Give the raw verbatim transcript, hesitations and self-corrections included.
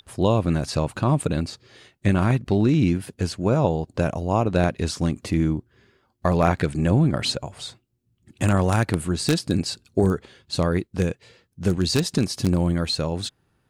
love and that self-confidence. And I believe as well that a lot of that is linked to our lack of knowing ourselves and our lack of resistance, or sorry, the the resistance to knowing ourselves